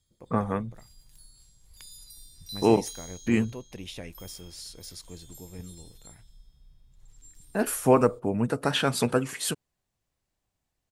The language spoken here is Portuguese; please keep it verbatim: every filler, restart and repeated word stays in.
pra poder Aham. comprar. Mas é Pô, isso, cara. Eu tô, eu e tô triste aí com essas, essas coisas do governo Lula, cara. é foda, pô. Muita taxação, tá difícil.